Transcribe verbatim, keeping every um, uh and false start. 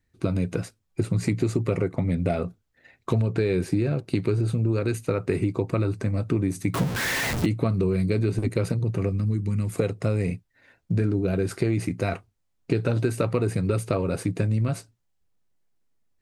planetas. Es un sitio súper recomendado. Como te decía, aquí pues es un lugar estratégico para el tema turístico y cuando vengas yo sé que vas a encontrar una muy buena oferta de, de lugares que visitar. ¿Qué tal te está pareciendo hasta ahora? ¿Sí te animas?